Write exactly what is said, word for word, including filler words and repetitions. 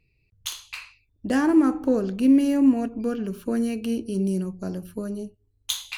Dano mapol gimiyo mot bot lupwonyegi i nino pa lupwonye.